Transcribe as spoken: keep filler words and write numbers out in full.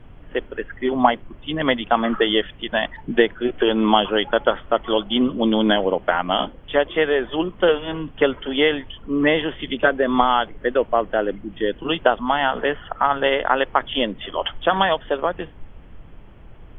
Se prescriu mai puține medicamente ieftine decât în majoritatea statelor din Uniunea Europeană, ceea ce rezultă în cheltuieli nejustificat de mari, pe de o parte ale bugetului, dar mai ales ale, ale pacienților. Cea mai observat este